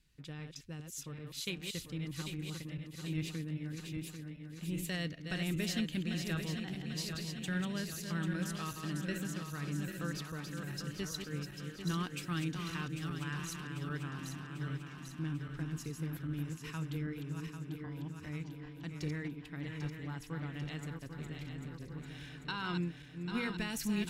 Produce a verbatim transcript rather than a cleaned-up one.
project that's sort of shape-shifting in how we look at initially the New York Times. He said, but ambition can be doubled. Journalists are most often in the business of writing the first draft of history, not trying to have the last word on it. Remember, parentheses there for me is how dare you, how dare you, right? How dare you try to have the last word on it as if that's what it is. Um, we are best when we